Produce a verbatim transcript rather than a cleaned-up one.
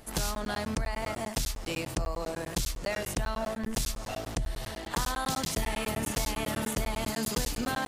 throne I'm ready for their stones. I'll dance, dance, dance with my